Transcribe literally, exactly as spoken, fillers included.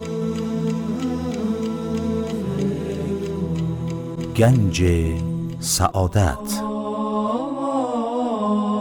گنج سعادت.